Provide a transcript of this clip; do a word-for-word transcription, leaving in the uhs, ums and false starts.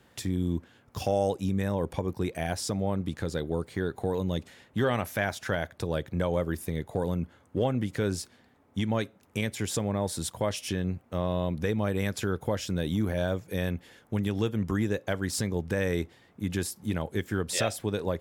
to call, email, or publicly ask someone because I work here at Cortland, like you're on a fast track to like know everything at Cortland. One, because you might answer someone else's question. Um, they might answer a question that you have. And when you live and breathe it every single day, you just, you know, if you're obsessed yeah. with it, like